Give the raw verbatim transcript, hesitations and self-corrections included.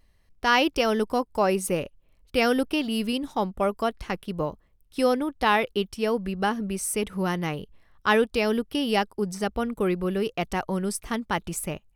তাই তেওঁলোকক কয় যে তেওঁলোকে লিভ ইন সম্পৰ্কত থাকিব কিয়নো তাৰ এতিয়াও বিবাহ বিচ্ছেদ হোৱা নাই আৰু তেওঁলোকে ইয়াক উদযাপন কৰিবলৈ এটা অনুষ্ঠান পাতিছে।